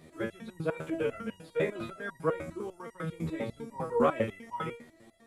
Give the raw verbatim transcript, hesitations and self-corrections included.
Richardson's After Dinner is famous for their bright, cool, refreshing taste and for variety party.